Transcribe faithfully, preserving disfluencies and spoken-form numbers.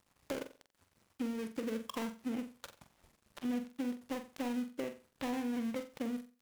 invisible cosmic, connecting substance, time and distance,